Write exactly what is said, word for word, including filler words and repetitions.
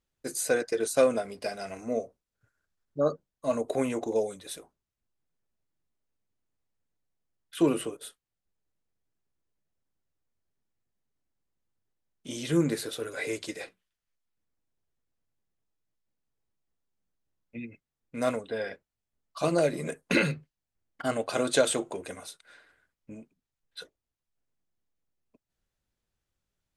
設置されてるサウナみたいなのも、な、あの、混浴が多いんですよ。そうです、そうです。いるんですよ、それが平気で。うん。なので、かなりね、あの、カルチャーショックを受けます。ん